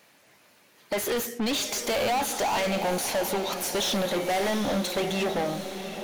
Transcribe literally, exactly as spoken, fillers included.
Es ist nicht der erste Einigungsversuch zwischen Rebellen und Regierung.